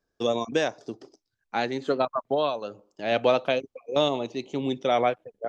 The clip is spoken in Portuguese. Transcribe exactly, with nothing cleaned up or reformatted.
balão aberto, a gente jogava bola, aí a bola caiu no balão, aí tinha que um entrar lá e pegar.